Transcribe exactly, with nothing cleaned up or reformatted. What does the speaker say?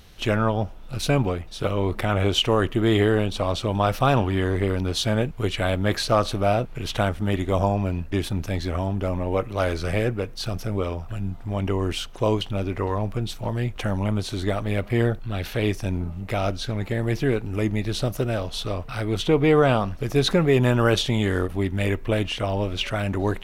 General Assembly. So kind of historic to be here. It's also my final year here in the Senate, which I have mixed thoughts about, but it's time for me to go home and do some things at home. Don't know what lies ahead, but something will. When one door's closed, another door opens for me. Term limits has got me up here. My faith in God's going to carry me through it and lead me to something else. So I will still be around. But this is going to be an interesting year. We've made a pledge to all of us trying to work